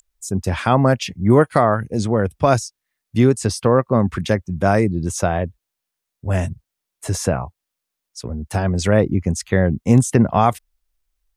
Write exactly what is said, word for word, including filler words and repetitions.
into how much your car is worth, plus view its historical and projected value to decide when to sell. So when the time is right, you can secure an instant offer.